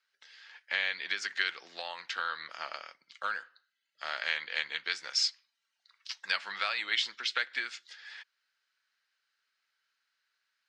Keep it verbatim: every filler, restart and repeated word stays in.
and it is a good long-term uh, earner uh, and, and in business. Now, from a valuation perspective,